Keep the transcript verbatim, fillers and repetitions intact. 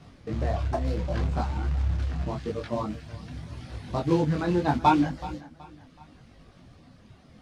เป็นแบบให้การศึกษามอศิลปากรวาดรูปใช่ไหมคือการปั้นนะ